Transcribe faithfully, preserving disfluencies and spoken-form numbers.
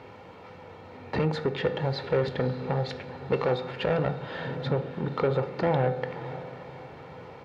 things which it has faced in the past because of China. So because of that,